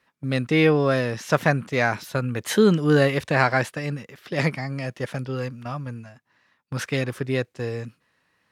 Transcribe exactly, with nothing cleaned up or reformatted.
Men det er jo, øh så fandt jeg sådan med tiden ud af, efter jeg har rejst derind flere gange, at jeg fandt ud af, nå, men, øh, måske er det fordi, at, øh